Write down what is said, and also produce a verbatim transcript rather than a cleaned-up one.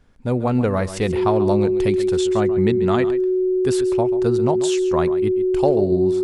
No wonder I said how long it takes to strike midnight. This clock does not strike, it tolls.